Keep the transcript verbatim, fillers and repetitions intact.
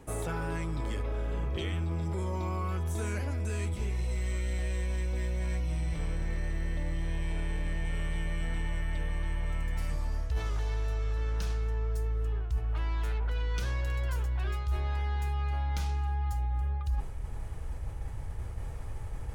سنگ این بود زندگی.